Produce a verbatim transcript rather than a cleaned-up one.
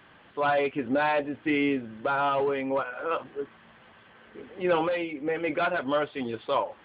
It's like His Majesty is bowing. You know, may, may, may God have mercy on your soul.